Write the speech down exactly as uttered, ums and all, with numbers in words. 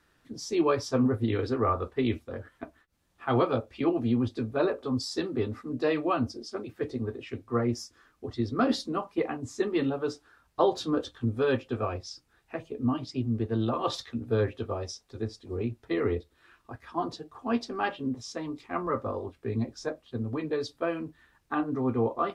You can see why some reviewers are rather peeved though. However, PureView was developed on Symbian from day one, so it's only fitting that it should grace what is most Nokia and Symbian lovers' ultimate converged device. Heck, it might even be the last converged device to this degree, period. I can't quite imagine the same camera bulge being accepted in the Windows Phone, Android or